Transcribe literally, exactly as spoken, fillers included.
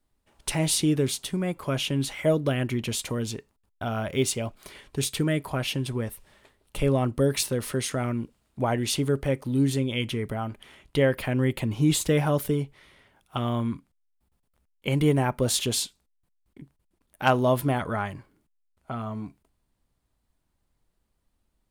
Tennessee, there's too many questions. Harold Landry just tore his uh, A C L. There's too many questions with Kaylan Burks, their first-round wide receiver pick, losing A J. Brown. Derrick Henry, can he stay healthy? Um, Indianapolis just, I love Matt Ryan. Um,